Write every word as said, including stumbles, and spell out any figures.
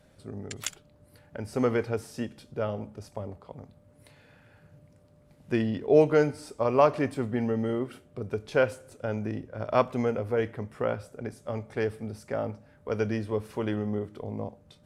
removed, and some of it has seeped down the spinal column. The organs are likely to have been removed, but the chest and the uh, abdomen are very compressed, and it's unclear from the scan whether these were fully removed or not.